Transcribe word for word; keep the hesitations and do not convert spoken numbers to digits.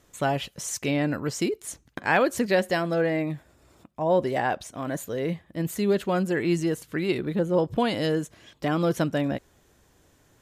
slash scan receipts. I would suggest downloading all the apps, honestly, and see which ones are easiest for you, because the whole point is download something that